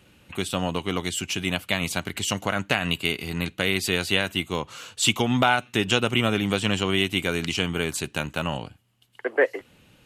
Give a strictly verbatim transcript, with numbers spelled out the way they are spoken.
in questo modo quello che succede in Afghanistan, perché sono quaranta anni che nel paese asiatico si combatte, già da prima dell'invasione sovietica del dicembre del settantanove. Beh,